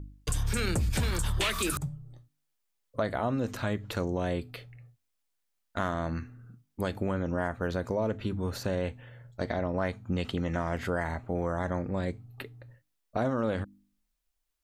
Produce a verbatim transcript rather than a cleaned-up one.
Hmm, hmm, work it. Like, I'm the type to like, um, like women rappers. Like, a lot of people say, like, I don't like Nicki Minaj rap, or I don't like, I haven't really heard